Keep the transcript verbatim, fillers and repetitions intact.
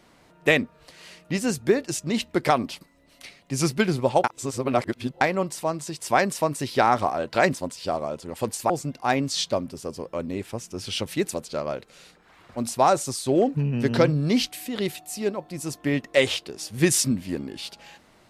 Denn dieses Bild ist nicht bekannt. Dieses Bild ist überhaupt, das ist aber nach einundzwanzig, zweiundzwanzig Jahre alt, dreiundzwanzig Jahre alt sogar. Von zweitausendeins stammt es, also, oh nee, fast, das ist schon vierundzwanzig Jahre alt. Und zwar ist es so, mhm. wir können nicht verifizieren, ob dieses Bild echt ist. Wissen wir nicht.